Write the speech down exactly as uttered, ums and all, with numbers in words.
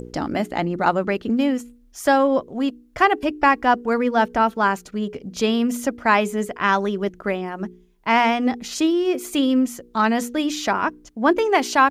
don't miss any Bravo breaking news. So we kind of pick back up where we left off last week. James surprises Allie with Graham, and she seems honestly shocked. One thing that shocked